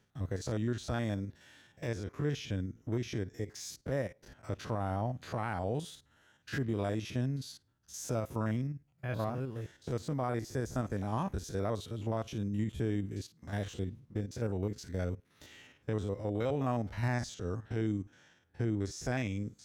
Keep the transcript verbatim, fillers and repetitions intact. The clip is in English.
Okay, so you're saying as a Christian, we should expect a trial, trials, tribulations, suffering. Absolutely. Right? So if somebody says something opposite, I was, I was watching YouTube, it's actually been several weeks ago, there was a, a well-known pastor who who was saying